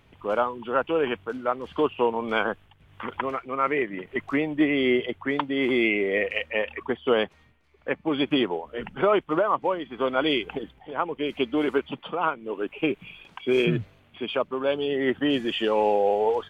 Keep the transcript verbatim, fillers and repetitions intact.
Era un giocatore che l'anno scorso non, non, non avevi e quindi, e quindi è, è, questo è, è positivo. E però il problema poi si torna lì, speriamo che, che duri per tutto l'anno, perché se, se c'ha problemi fisici o